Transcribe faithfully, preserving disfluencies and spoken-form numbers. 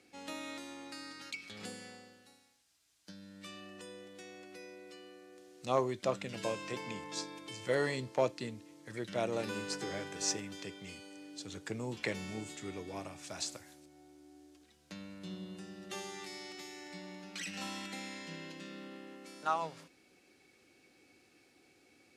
Now we're talking about techniques. It's very important every paddler needs to have the same technique so the canoe can move through the water faster. Now